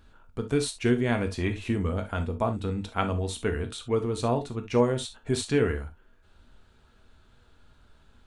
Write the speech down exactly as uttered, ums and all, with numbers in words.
But this joviality, humour, and abundant animal spirits were the result of a joyous hysteria.